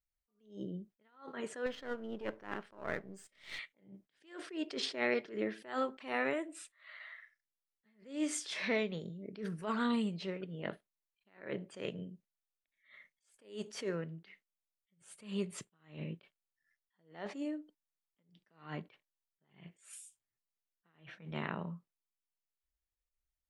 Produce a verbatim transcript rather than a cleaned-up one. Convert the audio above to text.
Me, in all my social media platforms. And feel free to share it with your fellow parents. This journey, your divine journey of parenting, stay tuned and stay inspired. I love you and God bless. Bye for now.